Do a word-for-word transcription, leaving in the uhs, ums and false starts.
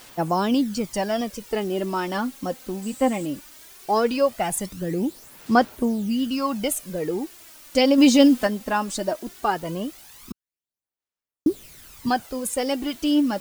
ವಾಣಿಜ್ಯ ಚಲನಚಿತ್ರ ನಿರ್ಮಾಣ ಮತ್ತು ವಿತರಣೆ, ಆಡಿಯೋ ಕ್ಯಾಸೆಟ್ಗಳು ಮತ್ತು ವಿಡಿಯೋ ಡಿಸ್ಕ್ಗಳು, ಟೆಲಿವಿಷನ್ ತಂತ್ರಾಂಶದ ಉತ್ಪಾದನೆ ಮತ್ತು ಸೆಲೆಬ್ರಿಟಿ ಮತ್ತು